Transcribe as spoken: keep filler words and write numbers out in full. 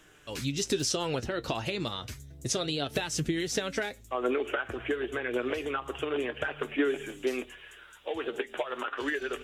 Oh, you just did a song with her called Hey Ma. It's on the uh, Fast and Furious soundtrack? On the new Fast and Furious, man, it's an amazing opportunity, and Fast and Furious has been always a big part of my career. They're the